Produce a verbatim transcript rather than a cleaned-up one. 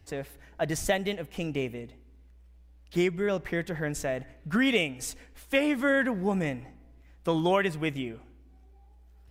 Joseph, a descendant of King David. Gabriel appeared to her and said, "Greetings, favored woman, the Lord is with you."